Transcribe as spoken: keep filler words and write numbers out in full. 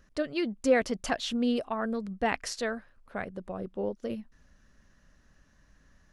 "Don't you dare to touch me, Arnold Baxter," cried the boy boldly.